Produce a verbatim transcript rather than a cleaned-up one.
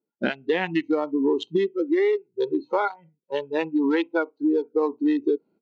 And then if you want to go sleep again, then it's fine. And then you wake up three o'clock, three thirty.